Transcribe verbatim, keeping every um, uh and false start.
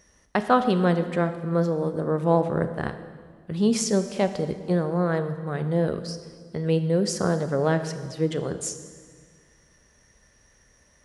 I thought he might have dropped the muzzle of the revolver at that, but he still kept it in a line with my nose and made no sign of relaxing his vigilance.